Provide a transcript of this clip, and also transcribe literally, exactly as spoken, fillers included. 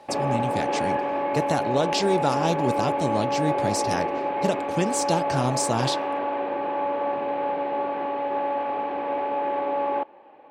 manufacturing. Get that luxury vibe without the luxury price tag. Hit up quince.com slash